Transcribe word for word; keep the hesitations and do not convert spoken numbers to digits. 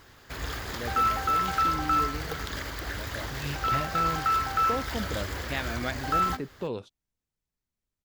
Todos comprados. Realmente todos.